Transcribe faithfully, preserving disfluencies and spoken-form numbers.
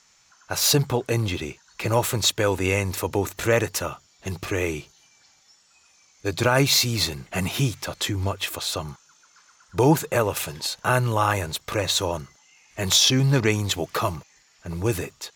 A simple injury can often spell the end for both predator and prey. The dry season and heat are too much for some. Both elephants and lions press on, and soon the rains will come, and with it,